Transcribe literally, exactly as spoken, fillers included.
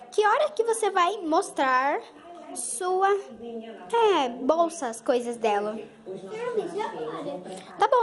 Que hora que você vai mostrar sua é, bolsa, as coisas dela? Tá bom.